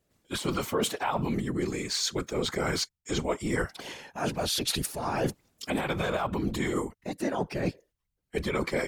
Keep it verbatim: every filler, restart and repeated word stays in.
So the first album you released with those guys is what year? I was about sixty-five. And how did that album do? It did okay. It did okay.